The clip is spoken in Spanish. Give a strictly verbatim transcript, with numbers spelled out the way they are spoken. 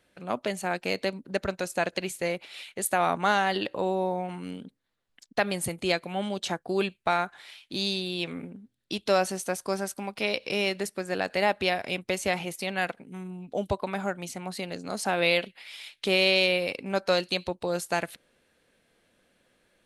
¿no? Pensaba que de, de pronto estar triste estaba mal o mm, también sentía como mucha culpa y, mm, y todas estas cosas como que eh, después de la terapia empecé a gestionar mm, un poco mejor mis emociones, ¿no? Saber que no todo el tiempo puedo estar